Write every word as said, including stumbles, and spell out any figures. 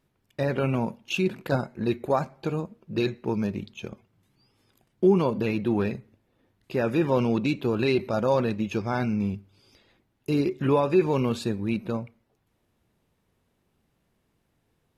Erano circa le quattro del pomeriggio. Uno dei due, che avevano udito le parole di Giovanni e lo avevano seguito,